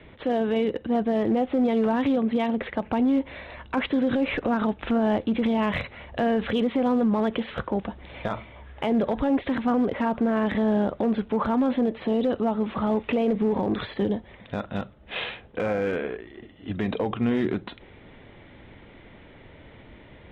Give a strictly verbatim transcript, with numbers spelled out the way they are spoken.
Uh, we, we hebben net in januari onze jaarlijkse campagne achter de rug, waarop we ieder jaar uh, vredeseilanden mannetjes verkopen. Ja. En de opbrengst daarvan gaat naar uh, onze programma's in het zuiden, waar we vooral kleine boeren ondersteunen. Ja, ja. Uh, je bent ook nu het